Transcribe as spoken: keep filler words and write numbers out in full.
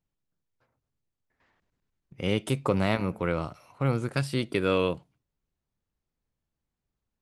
えー、結構悩む、これは。これ難しいけど、